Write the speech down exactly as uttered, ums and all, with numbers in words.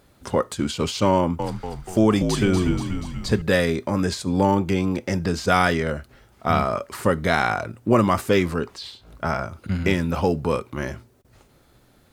Part two. So Psalm forty-two today on this longing and desire uh, for God. One of my favorites uh, mm-hmm. in the whole book, man.